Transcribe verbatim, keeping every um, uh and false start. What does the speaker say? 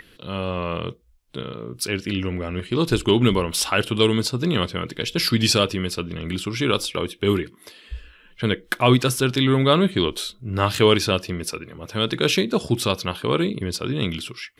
წერტილი რომ განვიხილოთ, ეს გვეუბნება რომ საერთოდ არ უმეცადინია მათემატიკაში და შვიდი საათი მეცადინა ინგლისურში, რაც რა ვიცი, ბევრია. შემდეგ კავიტას წერტილი რომ განვიხილოთ, ნახევარი საათი იმეცადინა მათემატიკაში და ხუთ საათ ნახევარი იმეცადინა ინგლისურში.